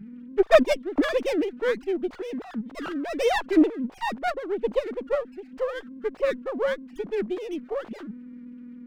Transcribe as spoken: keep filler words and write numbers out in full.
The subject was not again referred to between them, and Monday afternoon, Jack Butler was the general approach to protect the work should there be any fortune.